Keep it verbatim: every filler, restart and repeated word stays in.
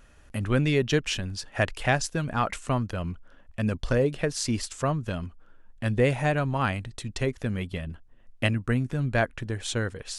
And when the Egyptians had cast them out from them, and the plague had ceased from them, and they had a mind to take them again, and bring them back to their service,